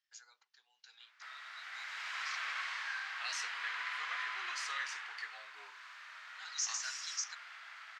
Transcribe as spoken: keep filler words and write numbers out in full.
jogar Pokémon também, então nossa, eu me lembro que foi uma revolução esse Pokémon Go. Mano, você sabe que eles